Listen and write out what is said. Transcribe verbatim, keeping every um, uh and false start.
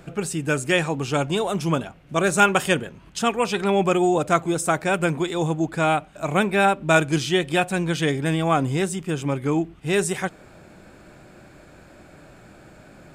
پرسی دەستگای هەڵبژاردننیە و ئەنجومەنە بەڕێزان بەخێر بێن چەند ڕۆژێک لەمە بەرەوە تاکو ئێستاکە دەنگۆی ئەوە هەبوو کە ڕەنگە بارگرژێک یا تەنگەژەیەک لە نێوان هێزی پێشمەرگە و هێزی